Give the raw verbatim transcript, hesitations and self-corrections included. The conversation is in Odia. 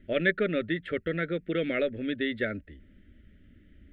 ଅନେକ ନଦୀ ଛୋଟନାଗପୁର ମାଳଭୂମି ଦେଇ ଯାଆନ୍ତି।